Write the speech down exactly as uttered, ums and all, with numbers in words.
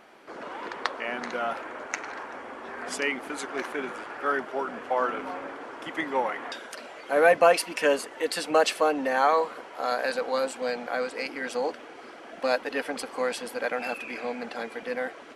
And uh, staying physically fit is a very important part of keeping going. I ride bikes because it's as much fun now uh, as it was when I was eight years old. But the difference, of course, is that I don't have to be home in time for dinner.